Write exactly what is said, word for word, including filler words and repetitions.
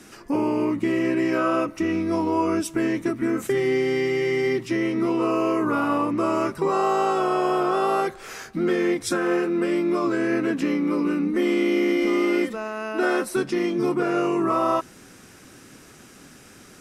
Oh, giddy up, jingle horse, pick up your feet, jingle around the clock. Mix and mingle in a jingling beat, that's the Jingle Bell Rock.